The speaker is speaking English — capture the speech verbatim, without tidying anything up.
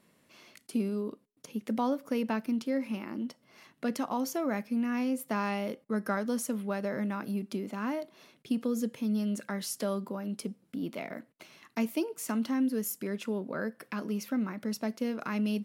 to take the ball of clay back into your hand, but to also recognize that regardless of whether or not you do that, people's opinions are still going to be there. I think sometimes with spiritual work, at least from my perspective, I made